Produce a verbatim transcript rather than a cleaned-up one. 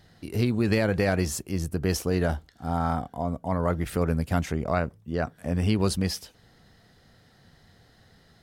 He, without a doubt, is is the best leader uh, on on a rugby field in the country. I yeah, and he was missed.